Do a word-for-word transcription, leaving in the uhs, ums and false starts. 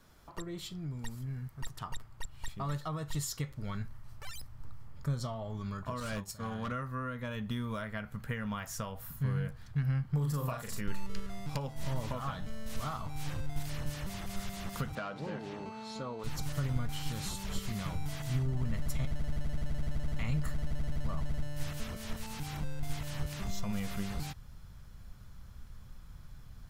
Operation Moon at the top. I'll let, I'll let you skip one. Because all of them are just Alright, so, so whatever I gotta do, I gotta prepare myself for mm-hmm. Mm-hmm. Move to the left. Dude. Oh, oh God. Wow. Quick dodge Whoa. there. So it's pretty much just, you know, you and a tank. Tank? Well. So many freezes.